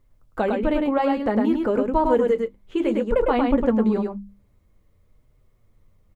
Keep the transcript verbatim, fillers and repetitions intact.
கழிப்பறை குழாயில் தண்ணீர் கருப்பா வருது. இதை எப்படி பயன்படுத்த முடியும்?